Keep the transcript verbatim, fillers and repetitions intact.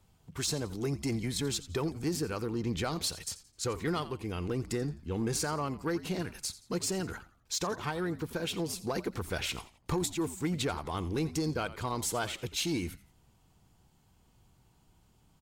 percent of LinkedIn users don't visit other leading job sites. So if you're not looking on LinkedIn, you'll miss out on great candidates like Sandra. Start hiring professionals like a professional. Post your free job on linkedin dot com slash achieve